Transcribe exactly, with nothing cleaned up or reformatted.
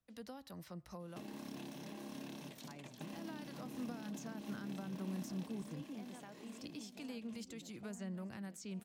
Die Bedeutung von Polo. Er leidet offenbar an zarten Anwandlungen zum Guten, die ich gelegentlich durch die Übersendung einer zehn